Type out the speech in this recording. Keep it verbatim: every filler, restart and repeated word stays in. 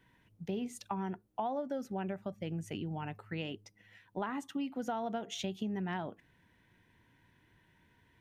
based on all of those wonderful things that you want to create. Last week was all about shaking them out.